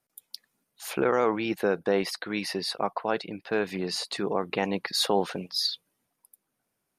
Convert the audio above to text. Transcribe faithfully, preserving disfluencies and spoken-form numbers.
Fluoroether-based greases are quite impervious to organic solvents.